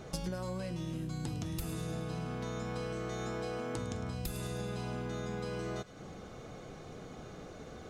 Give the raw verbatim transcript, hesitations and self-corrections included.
blowing in the